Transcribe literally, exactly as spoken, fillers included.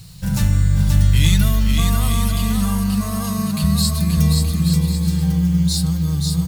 İnanmak, inanmak istiyorum sana.